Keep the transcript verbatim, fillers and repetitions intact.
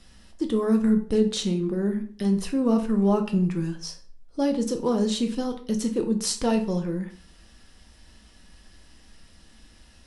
the door of her bedchamber and threw off her walking dress. Light as it was, she felt as if it would stifle her.